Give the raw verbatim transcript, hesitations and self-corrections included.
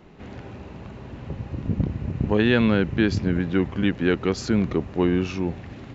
военная песня видеоклип я косынка повяжу